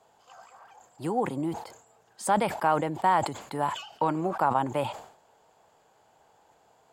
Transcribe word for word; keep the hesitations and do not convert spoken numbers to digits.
Juuri nyt, sadekauden päätyttyä, on mukavan veh.